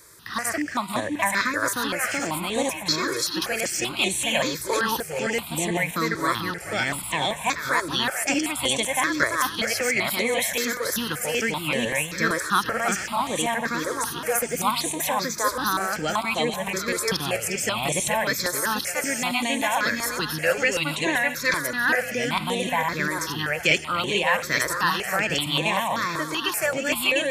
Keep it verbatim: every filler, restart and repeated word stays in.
Custom components are highly useful and able to choose between a sync and safe or supported memory foam block. Our pet-friendly, stain-resistant fabric ensure your hair stays beautiful for years. Don't compromise quality or privacy. Visit washable service dot com to upgrade your living space today. And it starts just six hundred ninety-nine dollars with no risk returns and a thirty-day money-back guarantee. Get early access by Friday eight hours. The biggest sale of the year.